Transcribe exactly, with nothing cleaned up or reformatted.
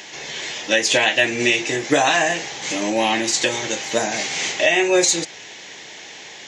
Let's try to make it right. Don't wanna start a fight. And we're so